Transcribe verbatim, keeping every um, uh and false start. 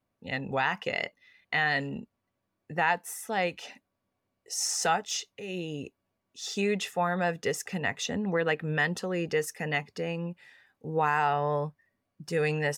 and whack it. And that's like such a huge form of disconnection. We're like mentally disconnecting while doing this